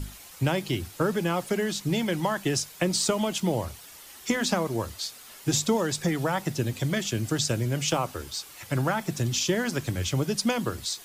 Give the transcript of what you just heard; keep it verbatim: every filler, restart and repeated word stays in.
Nike, Urban Outfitters, Neiman Marcus, and so much more. Here's how it works. The stores pay Rakuten a commission for sending them shoppers, and Rakuten shares the commission with its members.